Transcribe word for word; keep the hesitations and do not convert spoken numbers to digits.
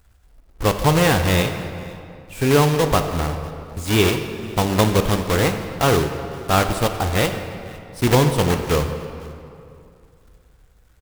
প্ৰথমে আহে শ্ৰীৰংগপাটনা, যিয়ে সংগম গঠন কৰে, আৰু তাৰ পিছত আহে শিৱন সমুদ্ৰ।